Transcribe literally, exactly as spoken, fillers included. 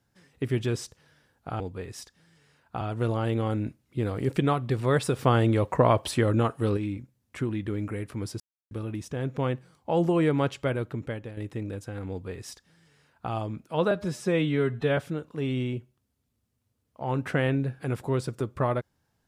if you're just uh, based, uh, relying on, you know, if you're not diversifying your crops, you're not really truly doing great from a sustainability standpoint, although you're much better compared to anything that's animal-based. Um, all that to say, you're definitely on trend. And of course, if the product